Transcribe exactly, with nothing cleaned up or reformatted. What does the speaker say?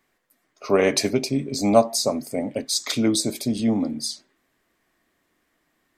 Creativity is not something exclusive to humans.